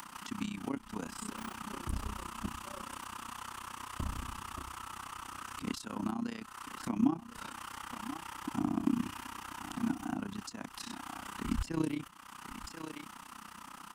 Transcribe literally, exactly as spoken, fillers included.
to be worked with. Okay, so now they come up, um, and auto detect the utility, the utility.